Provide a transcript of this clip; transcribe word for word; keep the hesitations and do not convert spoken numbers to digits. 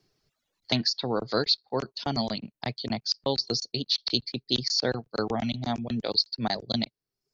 Thanks to reverse port tunneling, I can expose this H T T P server running on Windows to my Linux.